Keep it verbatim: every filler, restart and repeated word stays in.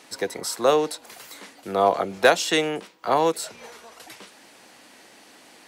It's getting slowed. Now I'm dashing out.